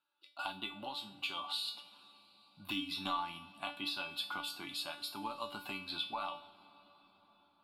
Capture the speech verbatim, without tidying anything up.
And it wasn't just these nine episodes across three sets, there were other things as well.